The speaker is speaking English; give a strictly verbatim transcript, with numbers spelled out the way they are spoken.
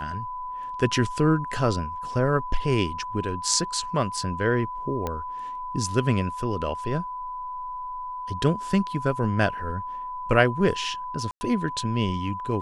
that your third cousin, Clara Page, widowed six months and very poor, is living in Philadelphia? I don't think you've ever met her, but I wish, as a favor to me, you'd go